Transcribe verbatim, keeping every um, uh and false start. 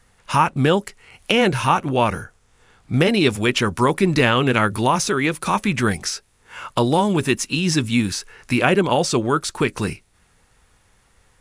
hot milk, and hot water, many of which are broken down in our glossary of coffee drinks. Along with its ease of use, the item also works quickly.